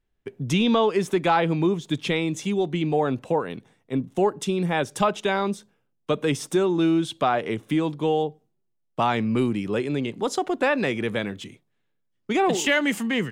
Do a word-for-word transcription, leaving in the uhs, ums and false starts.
Demo is the guy who moves the chains. He will be more important. And fourteen has touchdowns, but they still lose by a field goal by Moody late in the game. What's up with that negative energy? We got It's Jeremy from Beaver.